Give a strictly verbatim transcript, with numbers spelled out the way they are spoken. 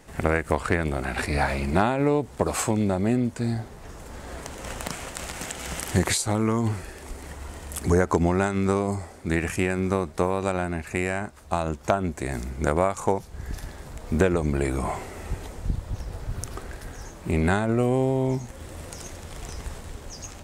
recogiendo energía. Inhalo profundamente, exhalo, voy acumulando, dirigiendo toda la energía al Tantien, debajo del ombligo. Inhalo.